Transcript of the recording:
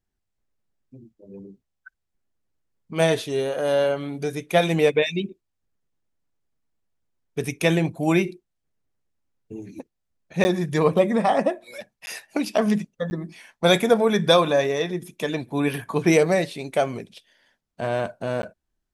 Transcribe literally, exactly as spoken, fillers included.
ماشي. أم، بتتكلم ياباني؟ بتتكلم كوري؟ هي دي الدولة يا جدعان. مش عارف بتتكلم إيه. ما انا كده بقول الدولة، هي ايه اللي بتتكلم كوري غير كوريا؟ ماشي نكمل. آه آه